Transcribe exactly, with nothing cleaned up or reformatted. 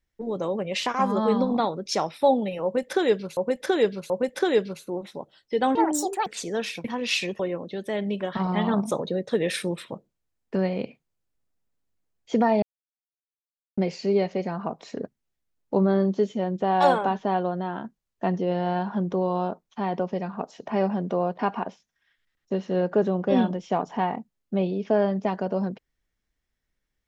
物的，我感觉沙子会弄到我的脚缝里，我会特别不舒服，我会特别不舒服，我会特别不舒服。所以当时骑的时候，它是石头用，就在那个海滩上走就会特别舒服。哦、对，西班牙美食也非常好吃。我们之前在巴塞罗那，嗯、感觉很多菜都非常好吃，它有很多 tapas， 就是各种各样的小菜，嗯、每一份价格都很便宜。